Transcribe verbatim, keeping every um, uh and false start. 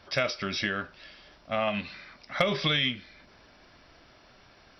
testers here. Um, hopefully